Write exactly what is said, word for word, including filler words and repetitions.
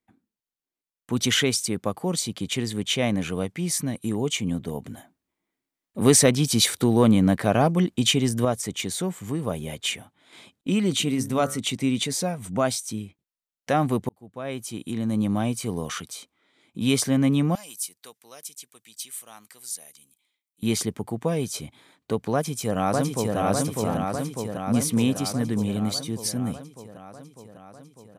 Путешествие по Корсике чрезвычайно живописно и очень удобно. Вы садитесь в Тулоне на корабль, и через двадцать часов вы в Аяччо. Или через двадцать четыре часа в Бастии. Там вы покупаете или нанимаете лошадь. Если нанимаете, то платите по пяти франков за день. Если покупаете, то платите разом, платите полтора разом, франка. Разом, не смейтесь над умеренностью цены.